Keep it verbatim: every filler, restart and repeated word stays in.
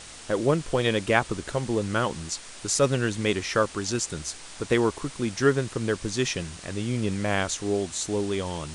At one point in a gap of the Cumberland Mountains, the Southerners made a sharp resistance, but they were quickly driven from their position, and the Union mass rolled slowly on.